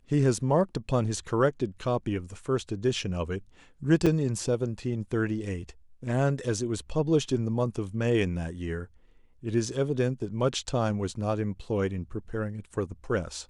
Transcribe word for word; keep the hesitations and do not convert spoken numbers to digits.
He has marked upon his corrected copy of the first edition of it, written in seventeen thirty-eight, and as it was published in the month of May in that year, it is evident that much time was not employed in preparing it for the press.